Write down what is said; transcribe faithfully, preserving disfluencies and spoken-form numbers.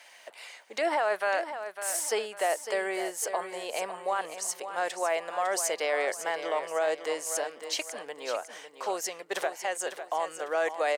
We do, however, see that there is on the M one Pacific Motorway in the Morisset area at Mandalong Road, there's um, chicken manure causing a bit of a hazard on the roadway.